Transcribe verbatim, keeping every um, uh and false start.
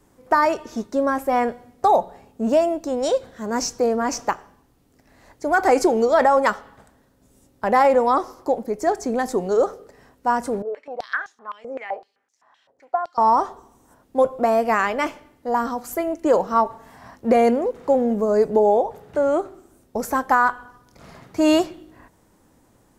絶対引きません と元気に話していました. Chúng ta thấy chủ ngữ ở đâu nhỉ? Ở đây đúng không? Cụm phía trước chính là chủ ngữ. Và chủ ngữ thì đã nói gì đấy? Chúng ta có một bé gái này là học sinh tiểu học đến cùng với bố từ Osaka. Thì